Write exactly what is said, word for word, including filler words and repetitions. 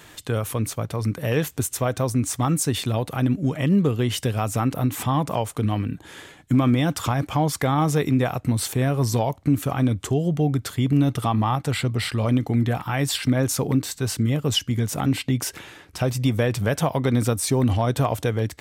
der von zweitausendelf bis zweitausendzwanzig laut einem U N-Bericht rasant an Fahrt aufgenommen. Immer mehr Treibhausgase in der Atmosphäre sorgten für eine turbogetriebene dramatische Beschleunigung der Eisschmelze und des Meeresspiegelsanstiegs, teilte die Weltwetterorganisation heute auf der Welt